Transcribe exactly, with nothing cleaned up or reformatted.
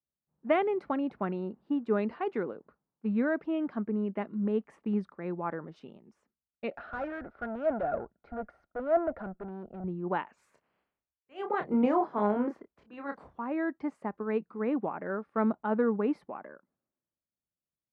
Then in twenty twenty, he joined Hydraloop, the European company that makes these gray water machines. It hired Fernando to expand the company in the U S. They want new homes to be required to separate gray water from other wastewater.